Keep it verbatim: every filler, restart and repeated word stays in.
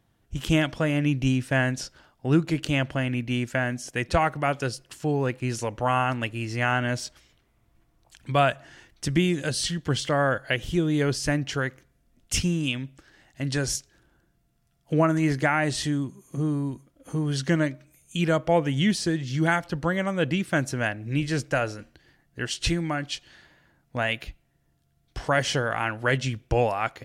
He can't play any defense. Luka can't play any defense. They talk about this fool like he's LeBron, like he's Giannis. But to be a superstar, a heliocentric team, and just one of these guys who who who's going to eat up all the usage, you have to bring it on the defensive end. And he just doesn't. There's too much like pressure on Reggie Bullock